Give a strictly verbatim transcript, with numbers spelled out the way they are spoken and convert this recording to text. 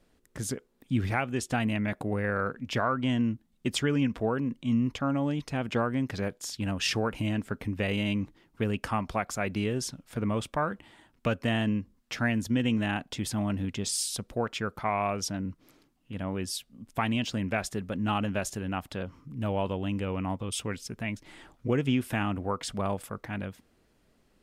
because you have this dynamic where jargon, it's really important internally to have jargon because it's, you know, shorthand for conveying really complex ideas for the most part. But then transmitting that to someone who just supports your cause and, you know, is financially invested, but not invested enough to know all the lingo and all those sorts of things. What have you found works well for kind of